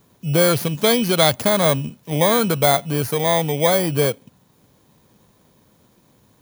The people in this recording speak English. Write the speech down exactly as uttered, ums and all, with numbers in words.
There are some things that I kind of learned about this along the way that